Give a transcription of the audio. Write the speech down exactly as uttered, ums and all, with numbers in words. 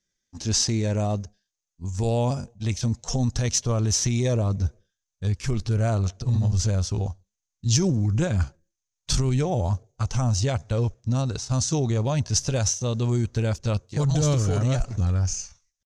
intresserad, var liksom kontextualiserad eh, kulturellt, om man får säga så, gjorde, tror jag, att hans hjärta öppnades. Han såg, jag var inte stressad och var ute efter att jag och måste få det hjälp.